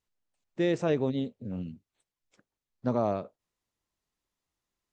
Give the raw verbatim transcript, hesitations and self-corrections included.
で、最後に、うん。なんか、